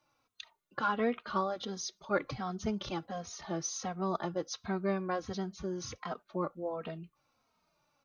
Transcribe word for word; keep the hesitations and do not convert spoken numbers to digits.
Goddard College's Port Townsend campus hosts several of its program residences at Fort Walton.